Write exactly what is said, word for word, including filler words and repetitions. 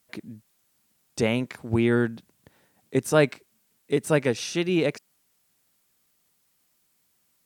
dank, weird. It's like it's like a shitty. Ex-